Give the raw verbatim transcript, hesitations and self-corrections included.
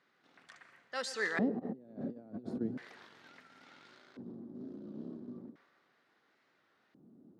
That was three, right? Yeah, yeah, there's three.